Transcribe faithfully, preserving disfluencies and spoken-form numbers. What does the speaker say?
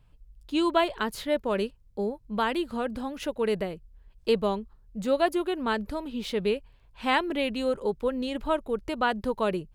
কিউবায় আছড়ে পড়ে ও বাড়িঘর ধ্বংস করে দেয় এবং যোগাযোগের মাধ্যম হিসেবে হ্যাম রেডিওর ওপর নির্ভর করতে বাধ্য করে।